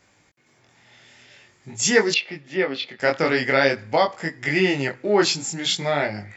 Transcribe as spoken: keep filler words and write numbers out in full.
Девочка, девочка, которая играет бабка Гренни, очень смешная.